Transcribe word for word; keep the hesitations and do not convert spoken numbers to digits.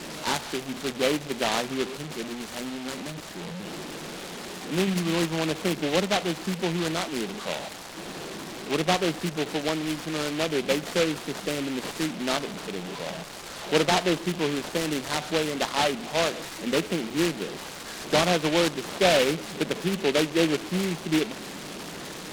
after he forgave the guy who repented and was hanging right next to him. And then you always want to think, well, what about those people who are not near the cross? What about those people, for one reason or another, they chose to stand in the street, not at the foot of the cross? What about those people who are standing halfway into Hyde Park and they can't hear this? God has a word to say, but the people, they, they refuse to be at the